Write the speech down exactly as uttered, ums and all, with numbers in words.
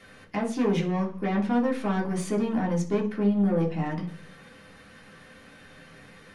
As usual, Grandfather Frog was sitting on his big green lily pad.